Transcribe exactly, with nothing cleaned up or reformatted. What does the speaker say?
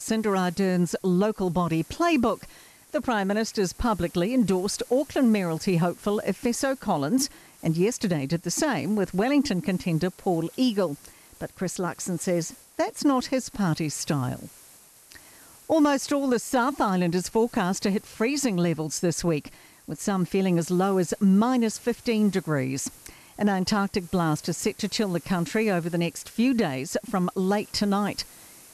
Jacinda Ardern's local body playbook. The Prime Minister's publicly endorsed Auckland Mayoralty hopeful Efeso Collins, and yesterday did the same with Wellington contender Paul Eagle. But Chris Luxon says that's not his party's style. Almost all the South Island is forecast to hit freezing levels this week, with some feeling as low as minus fifteen degrees. An Antarctic blast is set to chill the country over the next few days from late tonight.